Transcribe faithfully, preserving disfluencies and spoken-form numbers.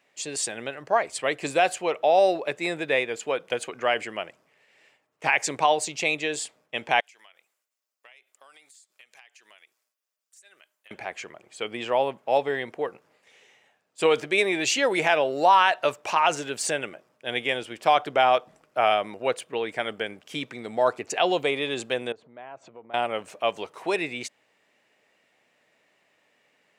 to the sentiment and price, right? Because that's what all, at the end of the day, that's what that's what drives your money. Tax and policy changes impact your money, right? Earnings impact your money. Sentiment impacts your money. So these are all, all very important. So at the beginning of this year, we had a lot of positive sentiment. And again, as we've talked about, um, what's really kind of been keeping the markets elevated has been this massive amount of, of liquidity.